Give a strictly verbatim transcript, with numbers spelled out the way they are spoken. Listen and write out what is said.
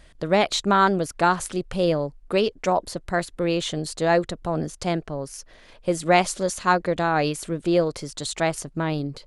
The wretched man was ghastly pale, great drops of perspiration stood out upon his temples. His restless, haggard eyes revealed his distress of mind.